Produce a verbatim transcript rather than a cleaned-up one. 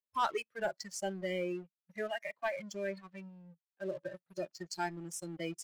partly productive Sunday. I feel like I quite enjoy having a little bit of productive time on a Sunday